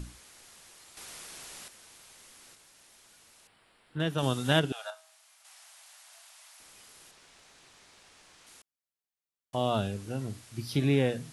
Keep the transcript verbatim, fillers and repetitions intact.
Ne zamanı, nerede öğrendin? Hayır canım. Dikiliye